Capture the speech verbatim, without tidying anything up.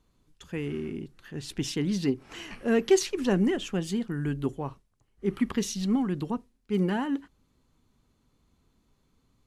très, très spécialisé. Euh, qu'est-ce qui vous a amené à choisir le droit, et plus précisément le droit pénal ?